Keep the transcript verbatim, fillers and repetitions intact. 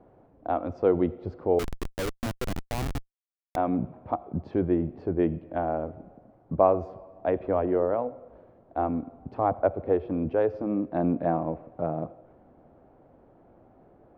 Um, and so we just call um, to the to the uh, Buzz A P I U R L, um, type application JSON, and our uh,